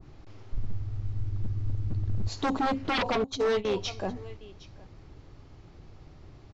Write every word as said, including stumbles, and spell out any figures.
Стукнет током человечка.